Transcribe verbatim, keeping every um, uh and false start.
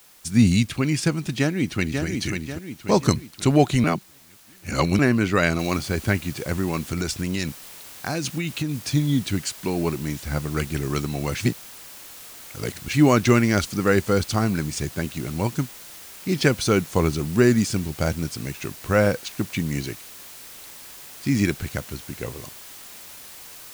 The twenty-seventh of January twenty twenty-two. Welcome to Walking Up. You know, my name is Ray and I want to say thank you to everyone for listening in as we continue to explore what it means to have a regular rhythm of worship. If you are joining us for the very first time, let me say thank you and welcome. Each episode follows a really simple pattern. It's a mixture of prayer, scripture, and music. It's easy to pick up as we go along.